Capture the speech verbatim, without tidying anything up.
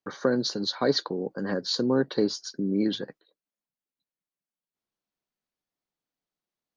were friends since high school and had similar tastes in music.